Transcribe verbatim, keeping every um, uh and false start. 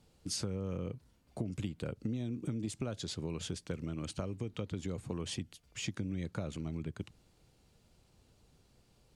cumplită. Mie îmi displace să folosesc termenul ăsta, îl văd toată ziua folosit și când nu e cazul, mai mult decât